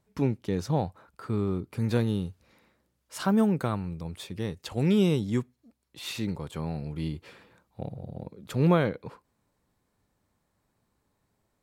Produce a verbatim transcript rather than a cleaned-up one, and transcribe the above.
분께서 그 굉장히 사명감 넘치게 정의의 이웃인 거죠. 우리 어, 정말